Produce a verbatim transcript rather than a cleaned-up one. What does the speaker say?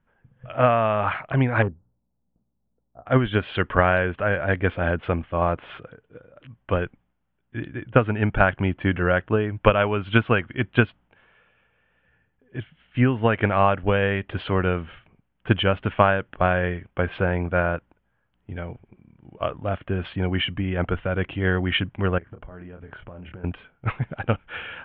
Uh, I mean, I I was just surprised. I, I guess I had some thoughts, but it, it doesn't impact me too directly. But I was just like, it just it feels like an odd way to sort of to justify it by by saying that, you know, uh, leftists, you know, we should be empathetic here. We should we're like the party of expungement. I don't